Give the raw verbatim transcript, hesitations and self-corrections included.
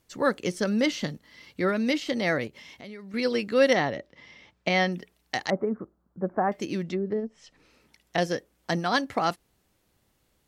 It's work. It's a mission. You're a missionary, and you're really good at it. And I think the fact that you do this as a, a nonprofit